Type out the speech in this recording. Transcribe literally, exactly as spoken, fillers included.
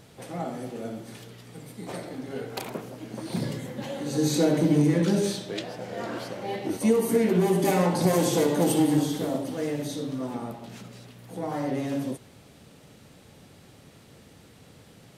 Hi, but I'm, I think I can do it. Is this, uh, can you hear this? Feel free to move down closer because we're just uh, playing some uh, quiet anthem.